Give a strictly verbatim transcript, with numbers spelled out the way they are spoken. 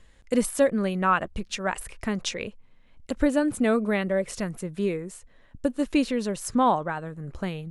It is certainly not a picturesque country. It presents no grand or extensive views, but the features are small rather than plain.